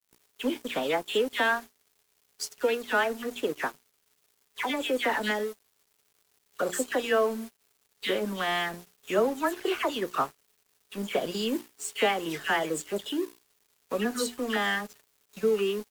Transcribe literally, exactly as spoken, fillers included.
مش كفاية تيتا ستوري تايم وتيتا. أنا تيتا أمل، والقصة اليوم بعنوان يوم في الحديقة من تأليف سالي خالد زكي ومن رسومات يوري